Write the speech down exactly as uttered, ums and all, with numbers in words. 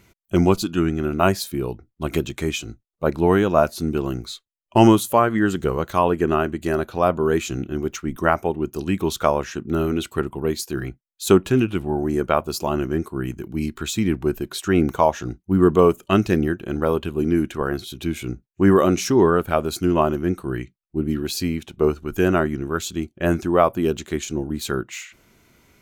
and What's It Doing in a Nice Field Like Education by Gloria Ladson Billings. Almost five years ago, a colleague and I began a collaboration in which we grappled with the legal scholarship known as critical race theory. So tentative were we about this line of inquiry that we proceeded with extreme caution. We were both untenured and relatively new to our institution. We were unsure of how this new line of inquiry would be received both within our university and throughout the educational research.